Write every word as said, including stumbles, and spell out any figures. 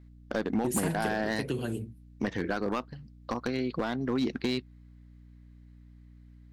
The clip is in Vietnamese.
Ơi mốt mày ra cái tư hình. Mày thử ra Grubhub có cái quán đối diện cái